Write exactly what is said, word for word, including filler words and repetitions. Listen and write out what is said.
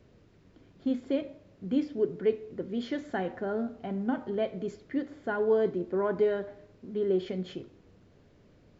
he said this would break the vicious cycle and not let disputes sour the broader relationship